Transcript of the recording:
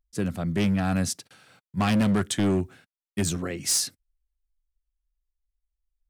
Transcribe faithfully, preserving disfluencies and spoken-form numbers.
And if I'm being honest, my number two is race.